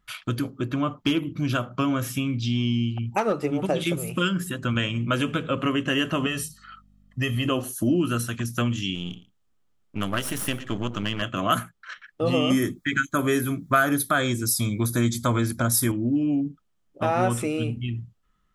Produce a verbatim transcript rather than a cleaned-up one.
Eu tenho, eu tenho um apego com o Japão, assim, de Ah, não, tenho um pouco vontade de também. infância também. Mas eu pe- aproveitaria, talvez, devido ao fuso, essa questão de. Não vai ser sempre que eu vou também, né, pra lá. Aham. De pegar, talvez, um- vários países, assim. Gostaria de, talvez, ir pra Seul, algum Ah, outro sim. país.